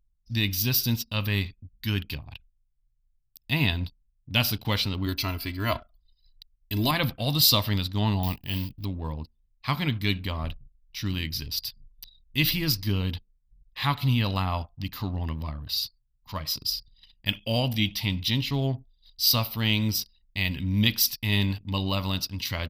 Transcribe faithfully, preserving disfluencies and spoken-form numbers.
the existence of a good God? And that's the question that we were trying to figure out. In light of all the suffering that's going on in the world, how can a good God truly exist? If he is good, how can he allow the coronavirus crisis and all the tangential sufferings and mixed in malevolence and tra-